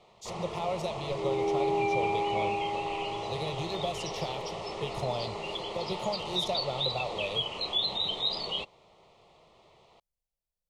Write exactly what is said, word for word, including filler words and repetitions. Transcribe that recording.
Some of the powers that be are going to try to control Bitcoin. They're going to do their best to track Bitcoin, but Bitcoin is that roundabout way.